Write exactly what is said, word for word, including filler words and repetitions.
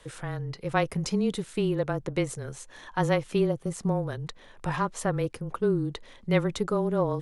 friend, if I continue to feel about the business as I feel at this moment, perhaps I may conclude never to go at all